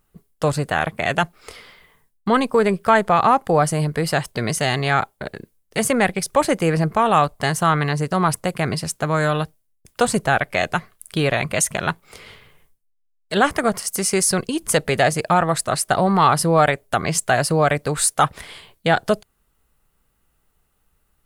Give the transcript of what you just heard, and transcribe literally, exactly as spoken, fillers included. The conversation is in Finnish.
tosi tärkeää. Moni kuitenkin kaipaa apua siihen pysähtymiseen ja esimerkiksi positiivisen palautteen saaminen siitä omasta tekemisestä voi olla tosi tärkeää kiireen keskellä. Lähtökohtaisesti siis sun itse pitäisi arvostaa sitä omaa suorittamista ja suoritusta ja tot-